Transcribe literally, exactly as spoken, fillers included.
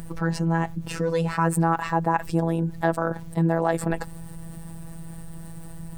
a person that truly has not had that feeling ever in their life when it